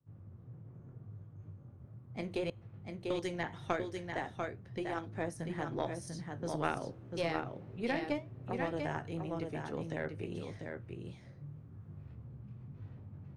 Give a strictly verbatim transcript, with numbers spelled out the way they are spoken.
and getting and building that hope, building that, that hope the young person the had young lost person had as lost well. As yeah. well. You yeah. don't get a lot of that in individual therapy. Individual therapy.